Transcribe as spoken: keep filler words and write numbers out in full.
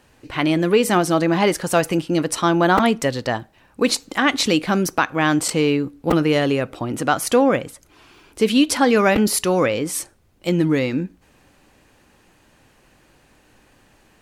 Penny, and the reason I was nodding my head is because I was thinking of a time when I da-da-da, which actually comes back round to one of the earlier points about stories. So if you tell your own stories in the room,